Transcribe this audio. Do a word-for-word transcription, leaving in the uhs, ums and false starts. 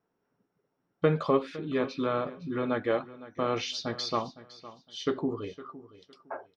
Pencroff y attela l'onagga, page cinq cents, se couvrir.